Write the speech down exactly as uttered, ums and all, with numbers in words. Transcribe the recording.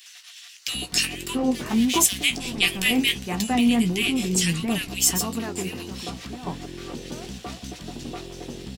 또 감곡부분에서는 양방면 모두 누르는데 작업을 하고 있는 거고요.